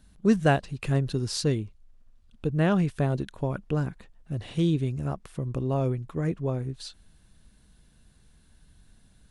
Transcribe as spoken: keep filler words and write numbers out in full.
With that he came to the sea, but now he found it quite black, and heaving up from below in great waves.